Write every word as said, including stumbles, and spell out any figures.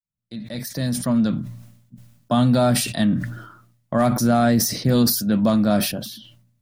It extends from the Bangash and Orakzai hills to the Bangashs.